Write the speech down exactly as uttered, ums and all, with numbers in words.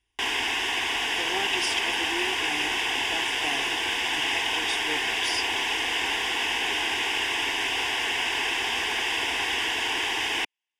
The largest of the Rio Grande, Buff Bay, and Pecos rivers.